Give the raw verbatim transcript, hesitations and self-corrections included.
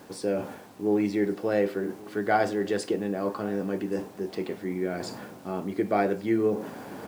So a little easier to play for, for guys that are just getting into elk hunting. That might be the, the ticket for you guys. Um, you could buy the Bugle